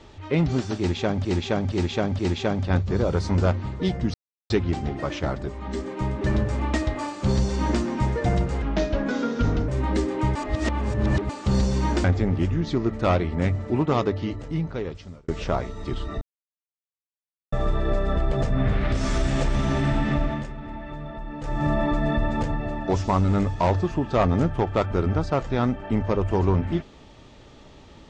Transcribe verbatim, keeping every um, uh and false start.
En hızlı gelişen gelişen gelişen gelişen kentleri arasında ilk yüze girmeyi başardı. Kentin yedi yüz yıllık tarihine Uludağ'daki İnkaya Çınarı şahittir. Osmanlı'nın altı sultanını topraklarında saklayan imparatorluğun ilk